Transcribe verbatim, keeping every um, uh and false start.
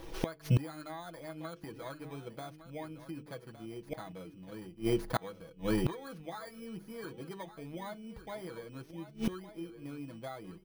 Flex, Bernard, and Murphy is arguably the best one two catcher D H combos in the league. D H combos in the league. Brewers, why are you here? They give up one player and receive thirty-eight million dollars in value.